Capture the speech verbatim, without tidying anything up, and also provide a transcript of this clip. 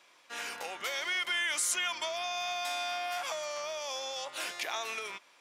Oh baby, be a symbol. Kan